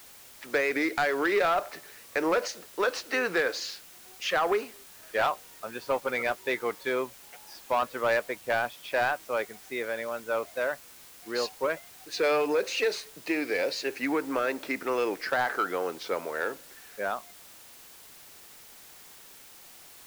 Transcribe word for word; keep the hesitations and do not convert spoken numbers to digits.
baby. I re-upped, and let's let's do this, shall we? Yeah. I'm just opening up Phaco two, sponsored by Epic Cash Chat, so I can see if anyone's out there, real quick. So let's just do this. If you wouldn't mind keeping a little tracker going somewhere. Yeah.